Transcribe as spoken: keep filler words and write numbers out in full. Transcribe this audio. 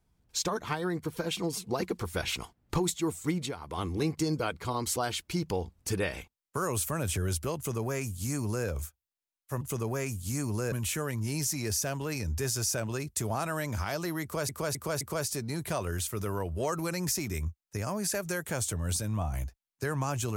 Start hiring professionals like a professional. Post your free job on linkedin dot com slash people today. Burrow's furniture is built for the way you live. From for the way you live, ensuring easy assembly and disassembly to honoring highly request, request, request, requested new colors for their award-winning seating, they always have their customers in mind. Their modular